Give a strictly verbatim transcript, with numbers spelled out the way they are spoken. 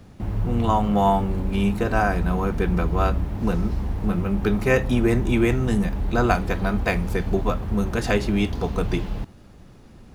มึงลองมองงี้ก็ได้นะว่าเป็นแบบว่าเหมือนเหมือนมันเป็นแค่อีเวนต์อีเวนต์หนึ่งอะแล้วหลังจากนั้นแต่งเสร็จปุ๊บอะมึงก็ใช้ชีวิตปกติ